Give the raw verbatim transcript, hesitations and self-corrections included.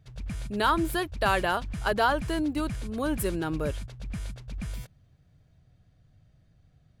نامزد ٹاڈا عدالتَن دِیُت مُلزِم نمبر۔